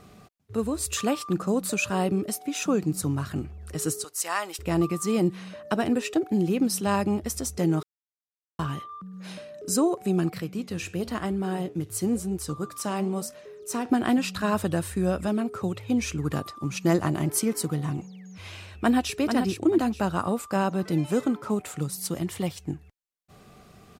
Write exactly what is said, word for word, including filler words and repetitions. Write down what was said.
Bewusst schlechten Code zu schreiben, ist wie Schulden zu machen. Es ist sozial nicht gerne gesehen, aber in bestimmten Lebenslagen ist es dennoch wahr. So wie man Kredite später einmal mit Zinsen zurückzahlen muss, zahlt man eine Strafe dafür, wenn man Code hinschludert, um schnell an ein Ziel zu gelangen. Man hat später man hat die undankbare Aufgabe, den wirren Codefluss zu entflechten.